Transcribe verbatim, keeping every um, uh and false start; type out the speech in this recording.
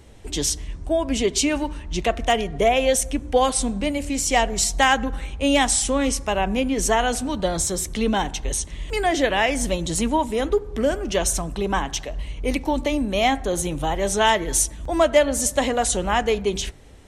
com o objetivo de captar ideias que possam beneficiar o Estado em ações para amenizar as mudanças climáticas. Minas Gerais vem desenvolvendo o Plano de Ação Climática. Ele contém metas em várias áreas. Uma delas está relacionada à identificação